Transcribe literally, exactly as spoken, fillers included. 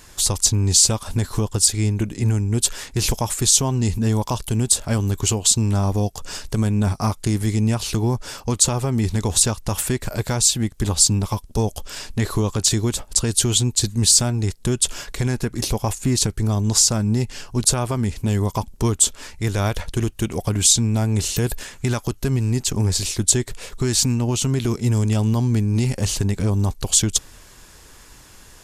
сартинниссаақ наггуэқатигииннут инуннут иллоқарфиссуарни наюақартунут ajornakusoorsinnaavoq tamanna aaqiiviginiarlugu utaavami nagorsiartarfik akaassivik pilersinnaqarpooq naggueqatigut tre tusind tit missaanniittut kanadap illoqarfiisa pingaarnersaanni utaavami nayuaqarpuut ilaat tuluttut oqalussinnaangillat ilaquttaminnit ungasillutik kuisinnerusumilu inuuniarnerminni allanik ajornartorsiut